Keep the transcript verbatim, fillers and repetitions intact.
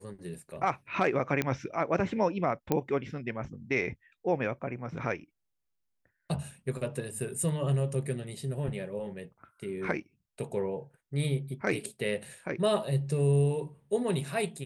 存知ですか？あ、はい、わかります。あ、私も今、東京に住んでますんで、青梅わかります。はい。あ、よかったです。その、あの、東京の西の方にある青梅っていうはい、ところに行っはい、てきて、はい、まあ、えっと、主にハイキ